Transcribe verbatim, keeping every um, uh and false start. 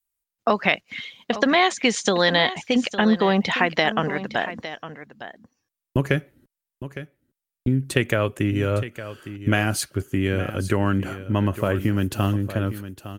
Okay. If okay. the mask is still if in it, I think I'm going, to, hide I'm going to hide that under the bed. Okay. Okay. You take out the uh, take out the uh, mask with the uh, adorned, the, uh, mummified adorned, human tongue and kind of tongue